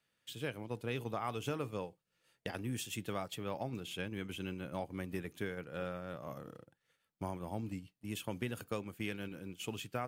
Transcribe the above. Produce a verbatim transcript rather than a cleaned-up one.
te zeggen, want dat regelde A D O zelf wel. Ja, nu is de situatie wel anders. Hè. Nu hebben ze een, een algemeen directeur, uh, Mohammed Hamdi, die is gewoon binnengekomen via een, een sollicitatie.